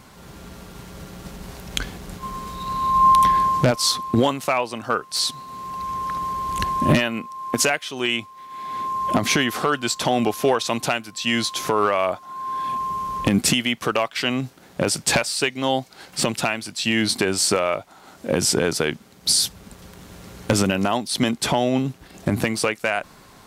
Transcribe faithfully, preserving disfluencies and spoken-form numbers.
That's one thousand hertz. And it's actually, I'm sure you've heard this tone before. Sometimes it's used for uh, in T V production as a test signal. Sometimes it's used as uh, as as a as an announcement tone and things like that.